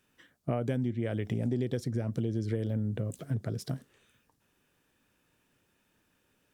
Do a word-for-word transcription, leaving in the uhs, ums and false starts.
uh, than the reality. And the latest example is Israel and uh, and Palestine.